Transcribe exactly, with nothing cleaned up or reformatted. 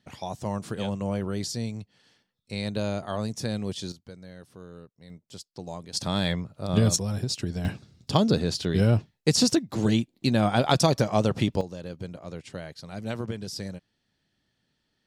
Hawthorne for yep. Illinois Racing, and uh, Arlington, which has been there for I mean just the longest time. Um, yeah, it's a lot of history there. Tons of history. Yeah, it's just a great. You know, I, I talked to other people that have been to other tracks, and I've never been to Santa.